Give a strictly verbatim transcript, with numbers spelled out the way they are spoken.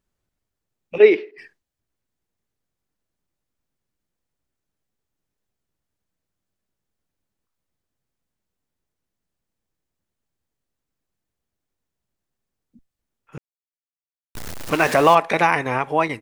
เฮ้ยมันอาจจะรอดก็ได้นะเพราะว่าอย่าง